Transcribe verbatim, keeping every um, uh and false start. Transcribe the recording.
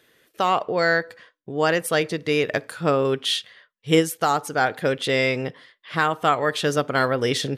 thought work, what it's like to date a coach, his thoughts about coaching, how thought work shows up in our relationship